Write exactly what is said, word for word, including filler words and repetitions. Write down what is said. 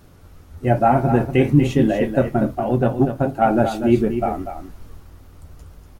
Er war der technische Leiter beim Bau der Wuppertaler Schwebebahn.